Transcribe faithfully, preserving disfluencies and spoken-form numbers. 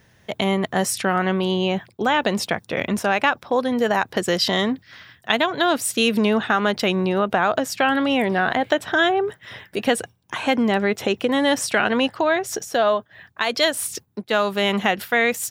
an astronomy lab instructor. And so I got pulled into that position. I don't know if Steve knew how much I knew about astronomy or not at the time, because I had never taken an astronomy course. So I just dove in head first.